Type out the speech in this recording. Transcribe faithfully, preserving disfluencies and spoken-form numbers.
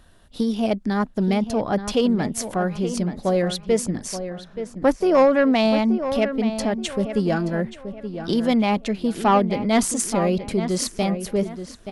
He had not the mental attainments for his employer's business. But the older man kept in touch with the younger, even after he found it necessary to dispense with